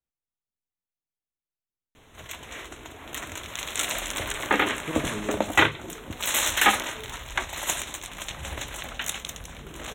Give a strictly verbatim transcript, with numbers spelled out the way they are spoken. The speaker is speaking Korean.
그렇죠.